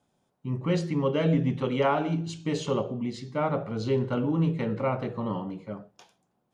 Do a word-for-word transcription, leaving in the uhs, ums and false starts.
In questi modelli editoriali spesso la pubblicità rappresenta l'unica entrata economica.